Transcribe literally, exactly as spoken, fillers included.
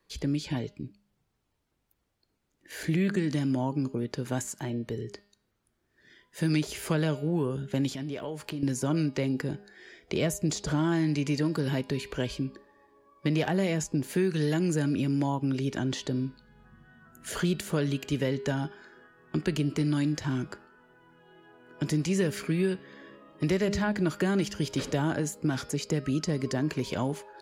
möchte mich halten. Flügel der Morgenröte, was ein Bild. Für mich voller Ruhe, wenn ich an die aufgehende Sonne denke, die ersten Strahlen, die die Dunkelheit durchbrechen, wenn die allerersten Vögel langsam ihr Morgenlied anstimmen. Friedvoll liegt die Welt da und beginnt den neuen Tag. Und in dieser Frühe, in der der Tag noch gar nicht richtig da ist, macht sich der Beter gedanklich auf